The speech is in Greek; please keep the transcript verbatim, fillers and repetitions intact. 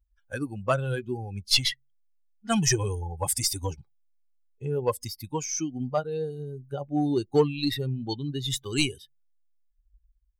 Δηλαδή του κουμπάρε, δηλαδή του Μιτσής, ήταν που είσαι ο βαφτιστικός μου. Ε, ο βαφτιστικός σου κουμπάρε κάπου εκόλλησε μποτούντες ιστορίες.